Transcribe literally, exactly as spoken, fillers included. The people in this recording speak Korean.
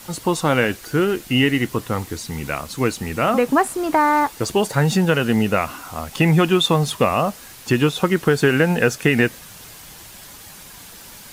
스포츠 하이라이트 이혜리 리포터와 함께했습니다. 수고했습니다. 네, 고맙습니다. 자, 스포츠 단신 전해드립니다. 아, 김효주 선수가 제주 서귀포에서 열린 에스케이넷